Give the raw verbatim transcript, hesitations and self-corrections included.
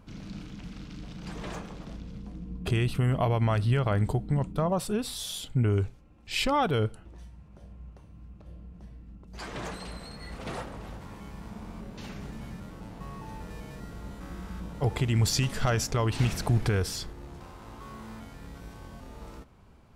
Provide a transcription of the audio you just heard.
Okay, ich will aber mal hier reingucken, ob da was ist. Nö. Schade. Okay, die Musik heißt, glaube ich, nichts Gutes.